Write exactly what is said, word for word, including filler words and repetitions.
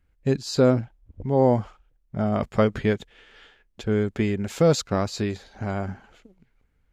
it's uh, more uh, appropriate to be in the first class uh,